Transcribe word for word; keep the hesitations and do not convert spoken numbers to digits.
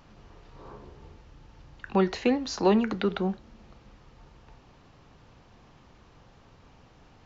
мультфильм слоник дуду